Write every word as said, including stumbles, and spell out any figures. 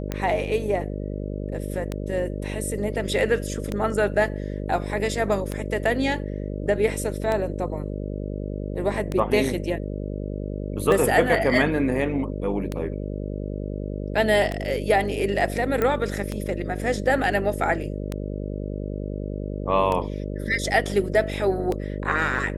حقيقية، فتحس ان انت مش قادر تشوف المنظر ده او حاجة شبهه في حتة تانية. ده بيحصل فعلا طبعا، الواحد صحيح بيتاخد يعني. بالظبط. بس الفكرة انا كمان ان هي الم... قولي طيب. انا يعني الافلام الرعب الخفيفة اللي ما فيهاش دم انا موافقة عليها، اه ما فيهاش قتل وذبح و